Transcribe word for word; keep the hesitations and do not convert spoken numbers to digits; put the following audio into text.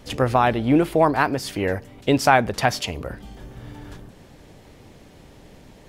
to provide a uniform atmosphere inside the test chamber.